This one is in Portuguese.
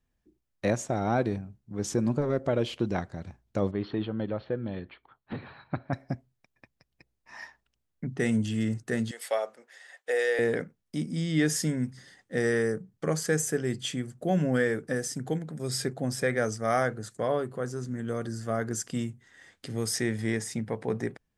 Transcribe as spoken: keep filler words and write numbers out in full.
Essa área você nunca vai parar de estudar, cara. Talvez seja melhor ser médico. Entendi, entendi, Fábio. É, e, e, assim, é, processo seletivo, como é, é, assim, como que você consegue as vagas? Qual e quais as melhores vagas que, que você vê assim para poder